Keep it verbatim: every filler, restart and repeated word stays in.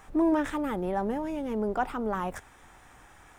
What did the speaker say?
มึงมาขนาดนี้แล้วไม่ว่ายังไงมึงก็ทำร้าย